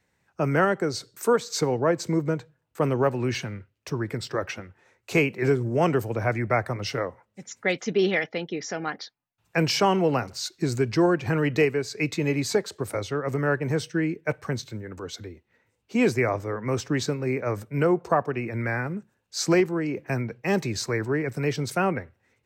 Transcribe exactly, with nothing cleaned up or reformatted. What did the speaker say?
America's first civil rights movement from the Revolution to Reconstruction. Kate, it is wonderful to have you back on the show. It's great to be here. Thank you so much. And Sean Wilentz is the George Henry Davis eighteen eighty-six Professor of American History at Princeton University. He is the author, most recently, of No Property in Man, Slavery and Anti-Slavery at the Nation's Founding.